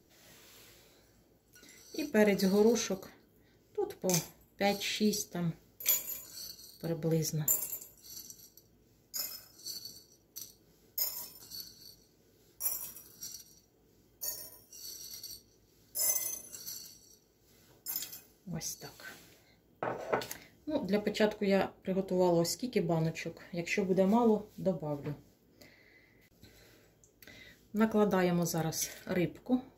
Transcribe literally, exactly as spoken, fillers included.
І перець горошок. Тут по п'ять-шість там приблизно. Ось так. Ну, для початку я приготувала ось скільки баночок. Якщо буде мало, добавлю. Накладаємо зараз рибку